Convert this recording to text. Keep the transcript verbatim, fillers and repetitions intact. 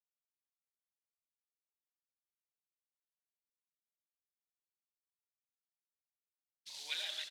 ما هو لأ ما